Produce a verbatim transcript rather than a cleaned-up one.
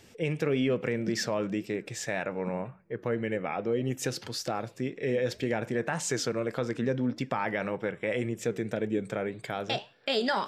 entro io, prendo i soldi che, che servono e poi me ne vado, e inizio a spostarti e a spiegarti le tasse sono le cose che gli adulti pagano perché inizio a tentare di entrare in casa. Eh, ehi no,